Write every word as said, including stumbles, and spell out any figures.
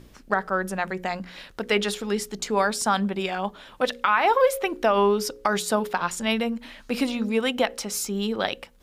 records and everything, but they just released the To Our Son video, which I always think those are so fascinating because you really get to see like